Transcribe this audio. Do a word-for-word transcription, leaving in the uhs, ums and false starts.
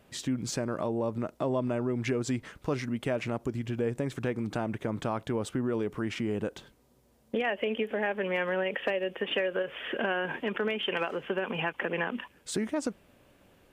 Student Center alumni, alumni room. Josie, pleasure to be catching up with you today. Thanks for taking the time to come talk to us. We really appreciate it. Yeah, thank you for having me. I'm really excited to share this uh, information about this event we have coming up. So you guys have